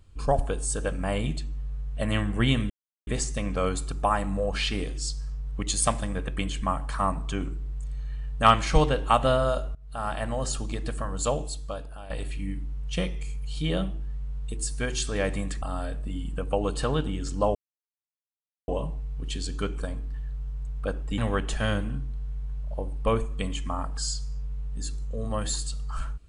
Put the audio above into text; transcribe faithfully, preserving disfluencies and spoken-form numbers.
profits that it made, and then reinvesting those to buy more shares, which is something that the benchmark can't do. Now, I'm sure that other uh, analysts will get different results, but uh, if you check here, it's virtually identical. Uh, the, the volatility is lower, which is a good thing, but the return of both benchmarks is almost